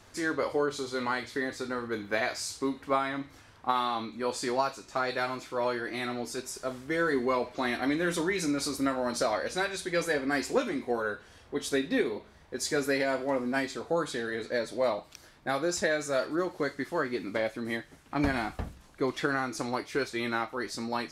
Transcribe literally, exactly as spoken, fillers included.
here, but horses, in my experience, have never been that spooked by them. Um, you'll see lots of tie downs for all your animals. It's a very well planned. I mean, there's a reason this is the number one seller. It's not just because they have a nice living quarter, which they do. It's because they have one of the nicer horse areas as well. Now this has, uh, real quick, before I get in the bathroom here, I'm going to go turn on some electricity and operate some lights.